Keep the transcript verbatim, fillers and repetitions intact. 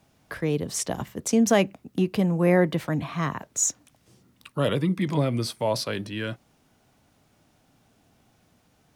creative stuff. It seems like you can wear different hats. Right. I think people have this false idea